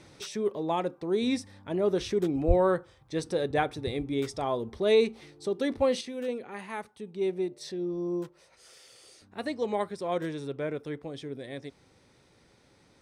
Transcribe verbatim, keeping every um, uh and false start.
shoot a lot of threes. I know they're shooting more just to adapt to the N B A style of play. So three-point shooting, I have to give it to, I think LaMarcus Aldridge is a better three-point shooter than Anthony.